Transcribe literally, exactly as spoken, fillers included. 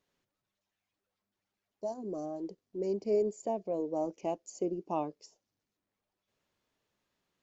Belmond maintains several well-kept city parks.